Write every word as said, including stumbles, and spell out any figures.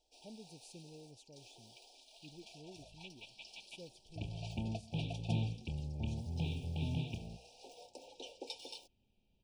Hundreds of similar illustrations, with which we're already familiar, serve to prove how